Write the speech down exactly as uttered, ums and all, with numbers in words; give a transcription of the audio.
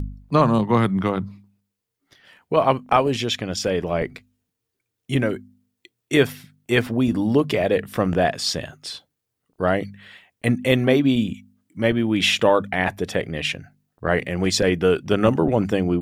No, no, go ahead and go ahead. Well, I, I was just going to say, like, you know, if if we look at it from that sense, right, and and maybe maybe we start at the technician, right, and we say the the number one thing we